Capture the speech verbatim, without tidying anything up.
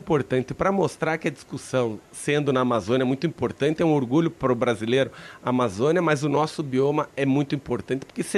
importante para mostrar que a discussão, sendo na Amazônia, é muito importante, é um orgulho para o brasileiro a Amazônia, mas o nosso bioma é muito importante, porque